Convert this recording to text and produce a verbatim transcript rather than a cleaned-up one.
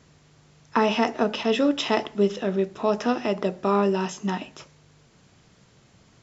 I had a casual chat with a reporter at the bar last night